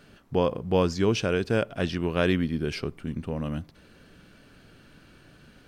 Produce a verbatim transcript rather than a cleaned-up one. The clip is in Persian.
با بازی‌ها و شرایط عجیب و غریبی دیده شد تو این تورنمنت.